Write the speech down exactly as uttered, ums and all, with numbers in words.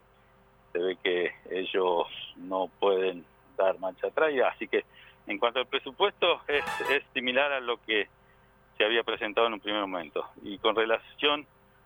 se ve que ellos no pueden dar marcha atrás, así que en cuanto al presupuesto es, es similar a lo que se había presentado en un primer momento. Y con relación